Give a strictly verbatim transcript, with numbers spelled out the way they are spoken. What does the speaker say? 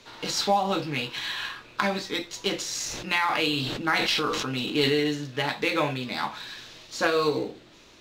It swallowed me. I was, it, it's now a nightshirt for me. It is that big on me now. So,